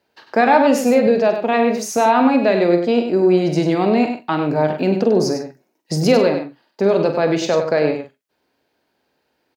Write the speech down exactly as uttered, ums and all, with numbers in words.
Корабль следует отправить в самый далекий и уединенный ангар интрузы. «Сделаем», – твердо пообещал Каир.